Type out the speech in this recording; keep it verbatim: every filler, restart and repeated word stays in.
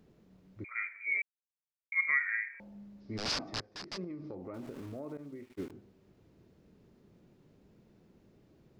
We must have taken him for granted more than we should.